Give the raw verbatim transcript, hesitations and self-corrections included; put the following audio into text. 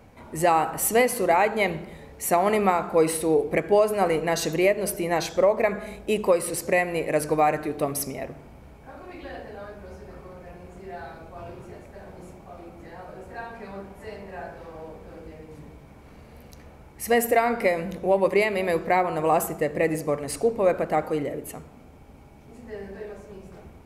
za sve suradnje sa onima koji su prepoznali naše vrijednosti i naš program i koji su spremni razgovarati u tom smjeru. Kako vi gledate na ove prosvjede koje organizira koalicija, koalicija, stranke od centra do, do ljevice? Sve stranke u ovo vrijeme imaju pravo na vlastite predizborne skupove, pa tako i ljevica.